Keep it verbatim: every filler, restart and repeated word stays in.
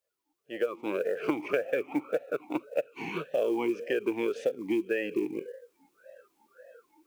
You go from there. Always good to hear something good they do.